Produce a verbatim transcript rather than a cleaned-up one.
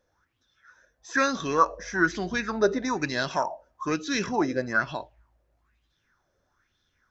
宣和是宋徽宗的第六个年号和最后一个年号。